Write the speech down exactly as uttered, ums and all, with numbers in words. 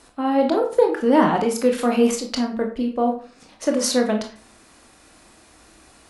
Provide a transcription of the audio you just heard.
I don't think that is good for hasty-tempered people, said the servant.